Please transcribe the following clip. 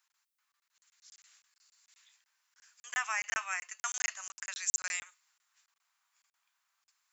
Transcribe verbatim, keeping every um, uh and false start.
давай давай ты там этому скажи своим